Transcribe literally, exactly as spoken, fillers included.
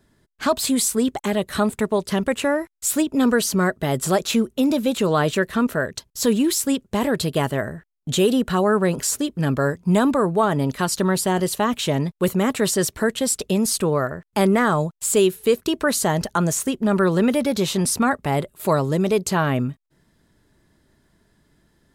Helps you sleep at a comfortable temperature? Sleep Number Smart Beds let you individualize your comfort, so you sleep better together. J D Power ranks Sleep Number number one in customer satisfaction with mattresses purchased in-store. And now, save fifty percent on the Sleep Number Limited Edition Smart Bed for a limited time.